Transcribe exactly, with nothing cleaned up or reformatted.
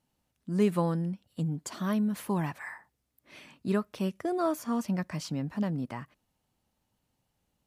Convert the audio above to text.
live on in time forever. 이렇게 끊어서 생각하시면 편합니다.